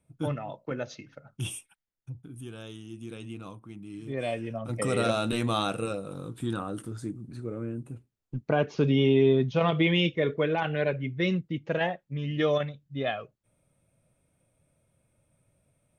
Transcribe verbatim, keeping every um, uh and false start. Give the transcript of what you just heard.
o no, quella cifra? Direi, direi di no, quindi Direi di no anche ancora io. Neymar eh, più in alto, sì, sicuramente. Il prezzo di Jonah B. Mikel quell'anno era di ventitré milioni di euro.